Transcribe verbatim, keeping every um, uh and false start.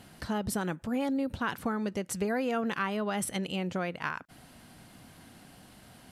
Club's on a brand new platform with its very own iOS and Android app.